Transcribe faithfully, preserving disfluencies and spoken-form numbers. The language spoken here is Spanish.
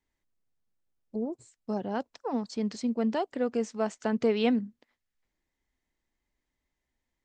Uf, barato. Ciento cincuenta creo que es bastante bien.